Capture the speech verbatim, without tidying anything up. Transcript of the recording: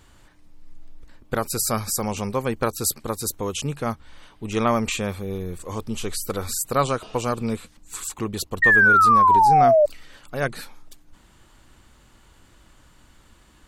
pracy samorządowej, pracy, pracy społecznika. Udzielałem się w ochotniczych strażach pożarnych, w klubie sportowym Rydzynia Gryzyna, a jak